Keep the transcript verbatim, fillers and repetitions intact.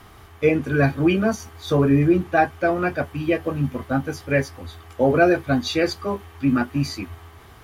Entre las ruinas sobrevive intacta una capilla con importantes frescos, obra de Francesco Primatizzi.